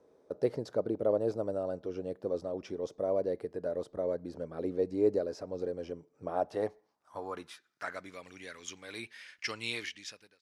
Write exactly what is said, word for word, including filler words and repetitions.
Technická príprava neznamená len to, že niekto vás naučí rozprávať, aj keď teda rozprávať by sme mali vedieť, ale samozrejme, že máte hovoriť tak, aby vám ľudia rozumeli, čo nie vždy sa teda